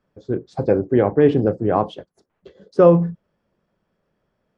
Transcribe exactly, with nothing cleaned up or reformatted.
such as free operations and free objects. So